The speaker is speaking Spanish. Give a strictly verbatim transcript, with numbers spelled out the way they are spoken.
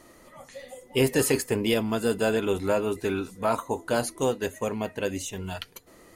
Este se extendía más allá de los lados del bajo casco de forma tradicional.